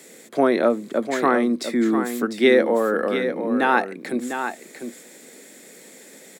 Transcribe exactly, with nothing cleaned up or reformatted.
point of, of point trying of, to of trying forget, to or, forget or, or not conf- not conf-